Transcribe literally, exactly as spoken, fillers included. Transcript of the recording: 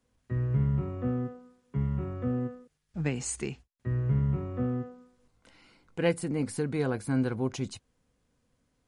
Vesti. Predsjednik Srbije Aleksandar Vučić